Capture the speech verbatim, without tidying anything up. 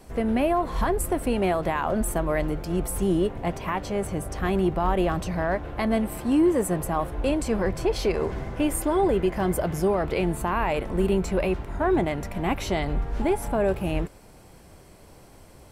The male hunts the female down somewhere in the deep sea, attaches his tiny body onto her, and then fuses himself into her tissue. He slowly becomes absorbed inside, leading to a permanent connection. This photo came